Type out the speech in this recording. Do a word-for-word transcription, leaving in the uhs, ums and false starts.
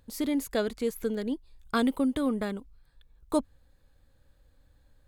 Insurance cover చేస్తుందని అనుకుంటూ ఉండాను.